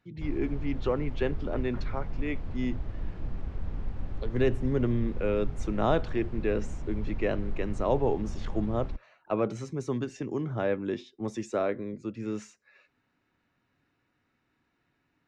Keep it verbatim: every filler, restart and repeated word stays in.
die die irgendwie Johnny Gentle an den Tag legt, die ich will jetzt niemandem, äh, zu nahe treten, der es irgendwie gern gern sauber um sich rum hat, aber das ist mir so 'n bisschen unheimlich, muss ich sagen, so dieses